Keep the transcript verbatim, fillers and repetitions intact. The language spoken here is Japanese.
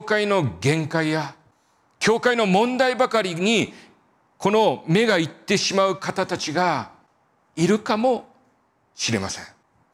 会の限界や教会の問題ばかりにこの目がいってしまう方たちがいるかもしれません。